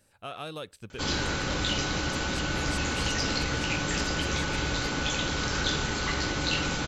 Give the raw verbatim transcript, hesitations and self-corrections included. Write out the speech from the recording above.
I, I liked the bit.